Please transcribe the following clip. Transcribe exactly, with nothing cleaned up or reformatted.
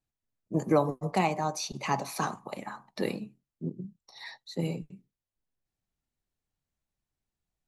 笼盖到其他的范围啦。对，嗯，所以